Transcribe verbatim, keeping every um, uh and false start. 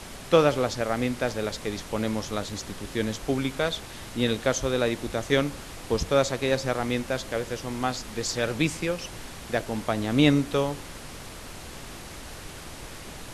todas las herramientas de las que disponemos las instituciones públicas y, en el caso de la Diputación, pues todas aquellas herramientas que a veces son más de servicios, de acompañamiento,